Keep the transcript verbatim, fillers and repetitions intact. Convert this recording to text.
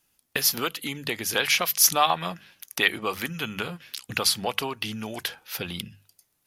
Es wird ihm der Gesellschaftsname „Der Überwindende“ und das Motto „Die Not“ verliehen.